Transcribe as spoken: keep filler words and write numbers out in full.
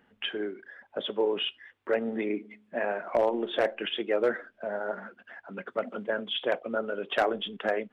to, I suppose, bring the uh, all the sectors together, uh, and the commitment then stepping in at a challenging time